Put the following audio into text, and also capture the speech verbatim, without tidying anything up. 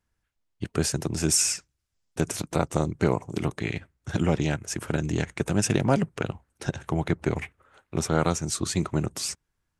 Y pues entonces te tra- tratan peor de lo que lo harían si fuera en día, que también sería malo, pero como que peor. Los agarras en sus cinco minutos.